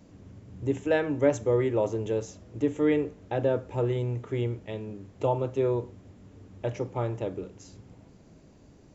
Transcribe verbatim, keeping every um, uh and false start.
Difflam Raspberry Lozenges Differin Adapalene Cream and Dhamotil Atropine Tablets